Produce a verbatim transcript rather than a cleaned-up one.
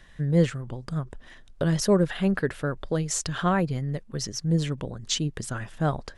A miserable dump, but I sort of hankered for a place to hide in that was as miserable and cheap as I felt.